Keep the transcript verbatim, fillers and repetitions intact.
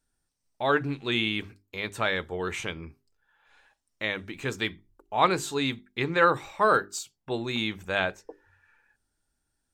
ardently anti-abortion, and because they honestly, in their hearts, believe that